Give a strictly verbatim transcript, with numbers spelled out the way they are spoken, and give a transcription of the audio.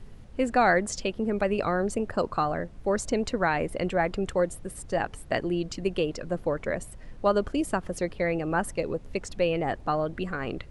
His guards, taking him by the arms and coat collar, forced him to rise and dragged him towards the steps that lead to the gate of the fortress, while the police officer carrying a musket with fixed bayonet followed behind.